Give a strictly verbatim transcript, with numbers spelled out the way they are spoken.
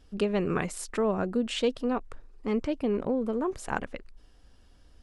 given my straw a good shaking up, and taken all the lumps out of it.